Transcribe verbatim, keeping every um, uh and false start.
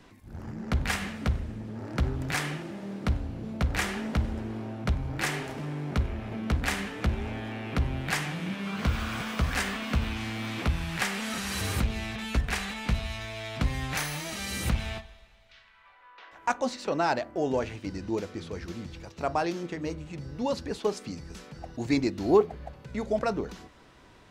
A concessionária ou loja revendedora, pessoa jurídica, trabalha no intermédio de duas pessoas físicas, o vendedor e o comprador.